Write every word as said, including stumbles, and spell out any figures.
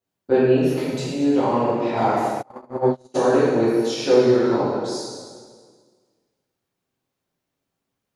Beneath continued on the path. We'll start it with Show Your Colors.